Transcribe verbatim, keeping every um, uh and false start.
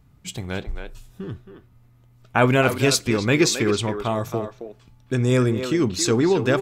Interesting that. Hmm. I would not have guessed the Omega Sphere was more powerful than the alien cube, so we will definitely